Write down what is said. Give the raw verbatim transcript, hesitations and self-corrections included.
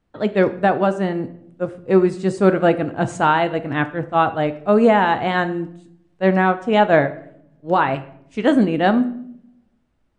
like there, that wasn't, it was just sort of like an aside, like an afterthought, like, oh yeah, and they're now together. Why? She doesn't need him.